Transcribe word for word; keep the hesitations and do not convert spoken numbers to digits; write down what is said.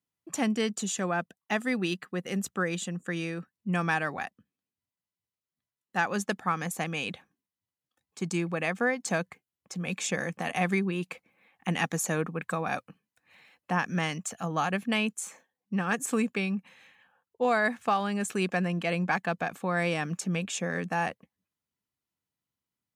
intended to show up every week with inspiration for you, no matter what. That was the promise I made, to do whatever it took to make sure that every week an episode would go out. That meant a lot of nights not sleeping or falling asleep and then getting back up at four a.m. to make sure that